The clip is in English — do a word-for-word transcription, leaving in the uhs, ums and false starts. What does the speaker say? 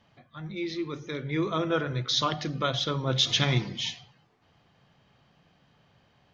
Uneasy with their new owner and excited by so much change.